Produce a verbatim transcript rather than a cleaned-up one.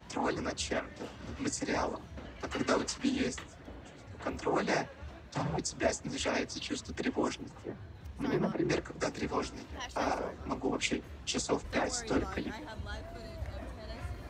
контроля над чем-то, материалом. А когда у тебя есть контроля, то у тебя снижается чувство тревожности. Мне, например, когда тревожный, а, могу вообще часов пять столько